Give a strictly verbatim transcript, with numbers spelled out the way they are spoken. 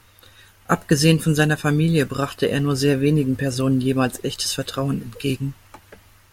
Abgesehen von seiner Familie brachte er nur sehr wenigen Personen jemals echtes Vertrauen entgegen.